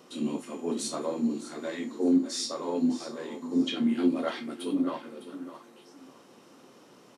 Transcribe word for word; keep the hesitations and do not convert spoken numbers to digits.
نافقل سلام علیکم. السلام علیکم جمیعا و رحمت الله.